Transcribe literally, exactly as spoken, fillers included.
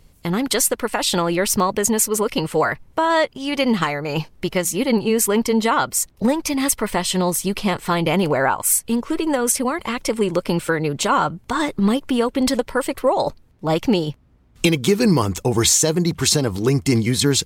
And I'm just the professional your small business was looking for. But you didn't hire me because you didn't use LinkedIn Jobs. LinkedIn has professionals you can't find anywhere else, including those who aren't actively looking for a new job, but might be open to the perfect role, like me. In a given month, over seventy percent of LinkedIn users